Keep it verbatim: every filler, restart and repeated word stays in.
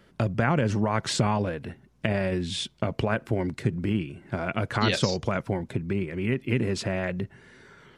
about as rock solid as a platform could be, uh, a console yes. platform could be. I mean, it, it has had